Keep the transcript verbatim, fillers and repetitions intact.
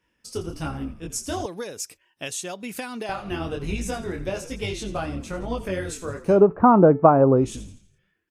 Most of the time, it's still a risk, as Shelby found out now that he's under investigation by Internal Affairs for a code of conduct violation.